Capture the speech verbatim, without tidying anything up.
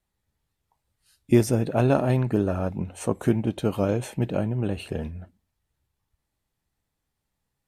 Ihr seid alle eingeladen, verkündete Ralf mit einem Lächeln.